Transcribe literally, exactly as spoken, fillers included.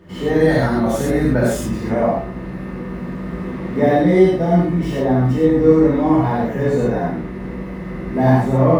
شعر هماسه بسیجی گله دان پیش لمچه دور ما حلقه زدن، لحظه ها